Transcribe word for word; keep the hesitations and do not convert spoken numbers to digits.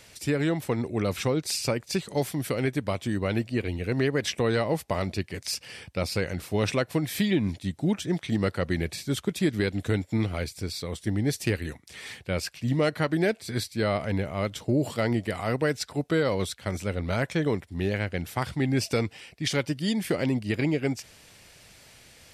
Das Ministerium von Olaf Scholz zeigt sich offen für eine Debatte über eine geringere Mehrwertsteuer auf Bahntickets. Das sei ein Vorschlag von vielen, die gut im Klimakabinett diskutiert werden könnten, heißt es aus dem Ministerium. Das Klimakabinett ist ja eine Art hochrangige Arbeitsgruppe aus Kanzlerin Merkel und mehreren Fachministern, die Strategien für einen geringeren